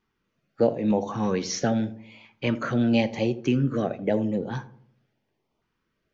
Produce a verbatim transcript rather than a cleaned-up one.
Gọi một hồi xong em không nghe thấy tiếng gọi đâu nữa